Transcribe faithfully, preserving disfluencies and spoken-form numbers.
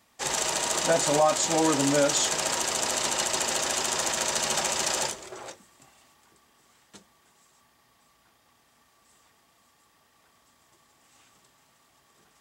That's a lot slower than this.